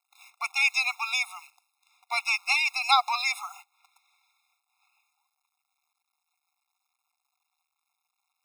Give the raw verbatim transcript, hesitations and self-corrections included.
But they didn't believe him. But they, they did not believe her.